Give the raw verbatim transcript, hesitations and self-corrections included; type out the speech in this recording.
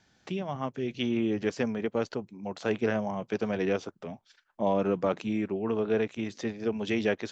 थी है वहाँ पे कि जैसे मेरे पास तो मोटरसाइकिल है वहाँ पे, तो मैं ले जा सकता हूँ। और बाकी रोड वगैरह की स्थिति तो मुझे ही जाके